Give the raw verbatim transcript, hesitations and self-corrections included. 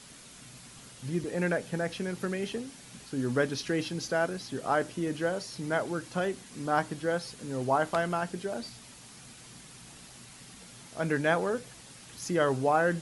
View the internet connection information, so your registration status, your I P address, network type, M A C address, and your Wi-Fi M A C address. Under network, see our wired